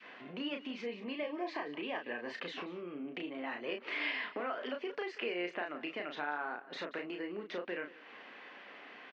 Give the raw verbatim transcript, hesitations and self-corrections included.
dieciséis mil euros al día, la verdad es que es un dineral, ¿eh? Bueno, lo cierto es que esta noticia nos ha sorprendido y mucho, pero